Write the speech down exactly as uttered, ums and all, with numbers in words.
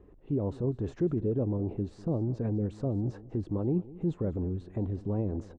He also distributed among his sons and their sons his money, his revenues, and his lands.